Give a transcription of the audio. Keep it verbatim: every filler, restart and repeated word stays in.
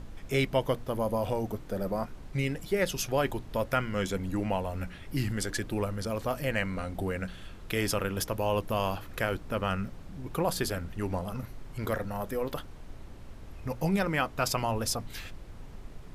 ei pakottavaa, vaan houkuttelevaa, niin Jeesus vaikuttaa tämmöisen Jumalan ihmiseksi tulemiselta enemmän kuin keisarillista valtaa käyttävän klassisen Jumalan inkarnaatiolta. No ongelmia tässä mallissa.